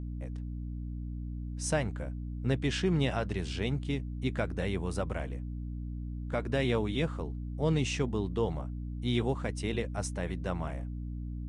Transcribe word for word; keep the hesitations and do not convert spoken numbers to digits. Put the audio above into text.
Эд. Санька, напиши мне адрес Женьки и когда его забрали. Когда я уехал, он еще был дома, и его хотели оставить до мая.